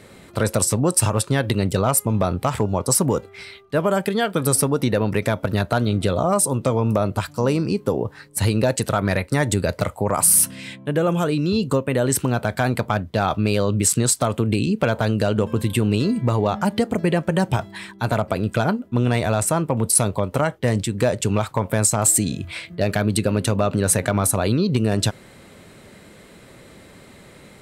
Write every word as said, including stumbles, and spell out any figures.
Trace tersebut seharusnya dengan jelas membantah rumor tersebut. Dan pada akhirnya aktor tersebut tidak memberikan pernyataan yang jelas untuk membantah klaim itu, sehingga citra mereknya juga terkuras. Nah, dalam hal ini gold medalist mengatakan kepada Mail Business Star Today pada tanggal dua puluh tujuh Mei bahwa ada perbedaan pendapat antara pengiklan mengenai alasan pemutusan kontrak dan juga jumlah kompensasi. Dan kami juga mencoba menyelesaikan masalah ini dengan cara